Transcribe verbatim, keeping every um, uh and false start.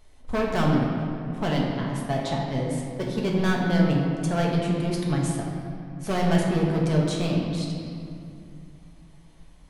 Poor Dominic, what an ass that chap is, but he did not know me till I introduced myself, so I must be a good deal changed.